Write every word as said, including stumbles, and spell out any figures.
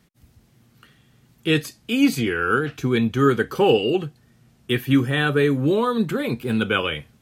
It's easier to endure the cold if you have a warm drink in the belly.